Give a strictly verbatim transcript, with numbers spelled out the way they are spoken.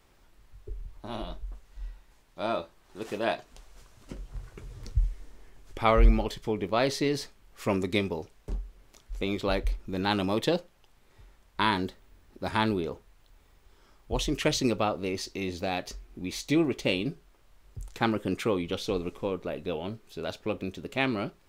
Huh. Wow, look at that. Powering multiple devices from the gimbal. Things like the nano motor and the hand wheel. What's interesting about this is that we still retain camera control. You just saw the record light go on, so that's plugged into the camera.